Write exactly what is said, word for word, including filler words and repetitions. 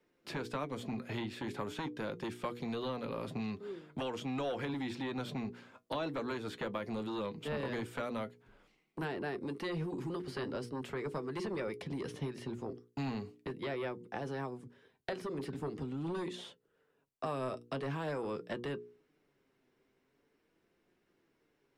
til at starte med sådan, hey, seriøst, har du set det her? Det er fucking nederen, eller sådan, mm. hvor du sådan når heldigvis lige ind og sådan, og alt hvad du læser, skal jeg bare ikke noget videre om. Så ja, ja. Okay, fair nok. Nej, nej, men det er hundrede procent også en trigger for mig, ligesom jeg jo ikke kan lide at tale i telefon. Mm. Jeg, jeg, altså, jeg har jo altid min telefon på lydløs, og, og det har jeg jo, at det